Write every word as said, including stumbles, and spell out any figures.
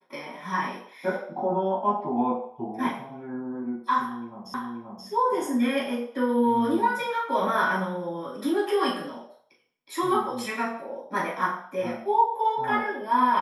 て、はい。え、この後はどうはい。されるつあ、もりなんつもりなんですか？そうですね。えっうと、日本人ん。学校は、まあ、あの、義務教育の小学校、うん、中学校まであっうん。て、はい。高校かはい。ら